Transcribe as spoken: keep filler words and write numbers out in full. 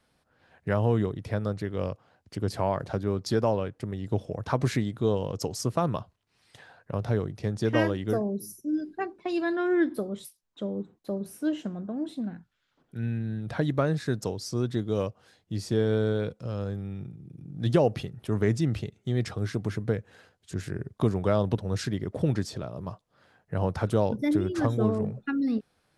然后有一天呢，这个这个乔尔他就接到了这么一个活，他不是一个走私犯嘛，然后他有一天接到了一个走私，他他一般都是走走走私什么东西呢？嗯，他一般是走私这个一些嗯、呃、药品，就是违禁品，因为城市不是被就是各种各样的不同的势力给控制起来了嘛，然后他就要就是穿过这种。他们